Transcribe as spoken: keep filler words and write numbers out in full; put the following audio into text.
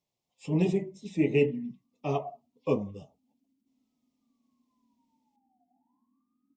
Son effectif est réduit à hommes.